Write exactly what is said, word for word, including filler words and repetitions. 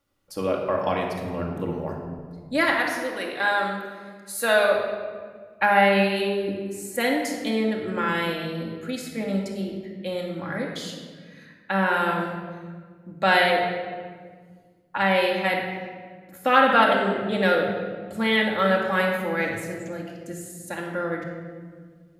so that our audience can learn a little more? Yeah, absolutely. Um, so I sent in my pre-screening tape in March, um, but I had thought about and, you know, planned on applying for it since like December or